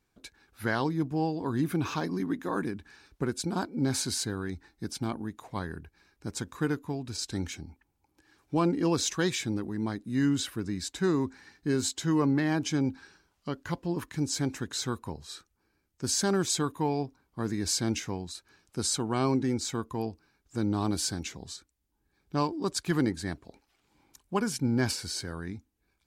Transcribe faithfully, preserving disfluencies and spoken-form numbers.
valuable or even highly regarded, but it's not necessary, it's not required. That's a critical distinction. One illustration that we might use for these two is to imagine a couple of concentric circles. The center circle are the essentials, the surrounding circle, the non-essentials. Now, let's give an example. What is necessary